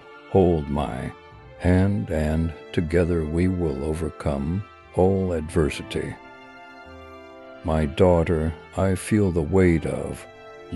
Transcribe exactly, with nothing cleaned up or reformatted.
Hold my hand, and together we will overcome all adversity. My daughter, I feel the weight of